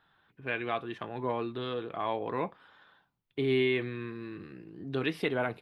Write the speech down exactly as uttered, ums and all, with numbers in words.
sei arrivato diciamo gold a oro, ehm, dovresti arrivare anche